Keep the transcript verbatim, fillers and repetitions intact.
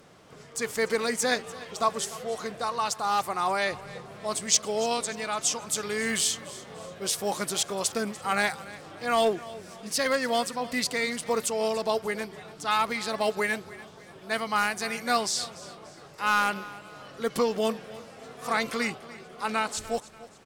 Defibrillator, because that was fucking, that last half an hour, once we scored and you had something to lose, was fucking disgusting. And it, you know, you say what you want about these games, but it's all about winning. Derbies are about winning, never mind anything else. And Liverpool won, frankly, and that's fuck.